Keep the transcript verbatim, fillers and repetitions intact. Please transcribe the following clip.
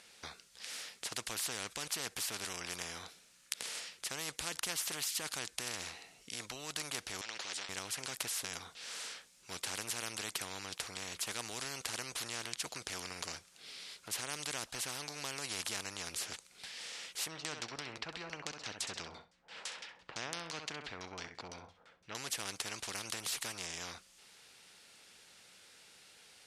저도 벌써 열 번째 에피소드를 올리네요. 저는 이 팟캐스트를 시작할 때 이 모든 게 배우는 과정이라고 생각했어요. 뭐 다른 사람들의 경험을 통해 제가 모르는 다른 분야를 조금 배우는 것, 사람들 앞에서 한국말로 얘기하는 연습, 심지어 누구를 인터뷰하는 것 자체도 다양한 것들을 배우고 있고 너무 저한테는 보람된 시간이에요.